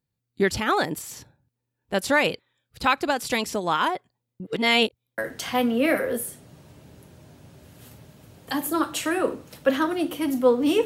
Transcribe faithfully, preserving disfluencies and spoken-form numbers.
your talents. That's right. We've talked about strengths a lot. Nay. ten years. That's not true. But how many kids believe